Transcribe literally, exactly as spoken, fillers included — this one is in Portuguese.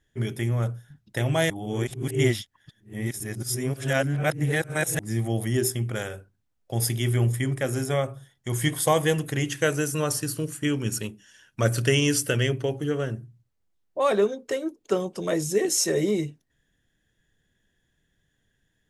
Meu, tem uma, tem uma hoje, os reis. Esses filmes já mais desenvolvi assim para conseguir ver um filme que às vezes eu, eu fico só vendo crítica, às vezes não assisto um filme assim. Mas tu tem isso também um pouco, Giovanni? Olha, eu não tenho tanto, mas esse aí,